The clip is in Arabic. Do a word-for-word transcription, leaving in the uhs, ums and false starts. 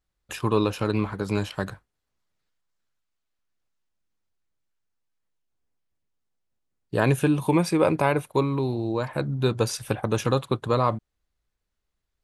شهور ولا شهرين ما حجزناش حاجة. يعني في الخماسي بقى انت عارف كله واحد، بس في الحداشرات كنت بلعب